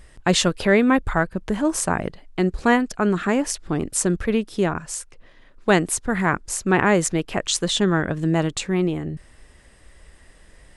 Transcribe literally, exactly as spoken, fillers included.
I shall carry my park up the hillside, and plant on the highest point some pretty kiosk, whence, perhaps, my eyes may catch the shimmer of the Mediterranean.